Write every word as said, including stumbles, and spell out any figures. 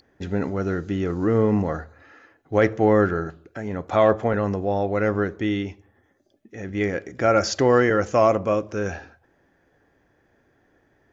whether it be a room or whiteboard or, you know, PowerPoint on the wall, whatever it be. Have you got a story or a thought about the